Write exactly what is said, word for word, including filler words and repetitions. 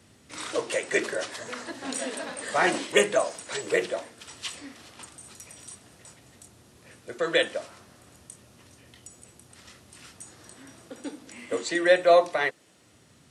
Okay, good girl. Find red dog. Find red dog. Look for red dog. Don't see red dog, find